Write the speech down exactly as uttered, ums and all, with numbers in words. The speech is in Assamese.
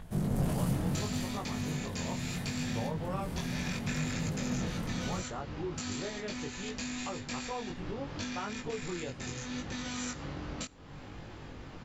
অন্তত থকা মানুহজনক দৰবৰাৰ মই দাঁতবোৰ জোৰেৰে চেপি আৰু হাতৰ মুঠিটো টানকৈ ধৰি আছো।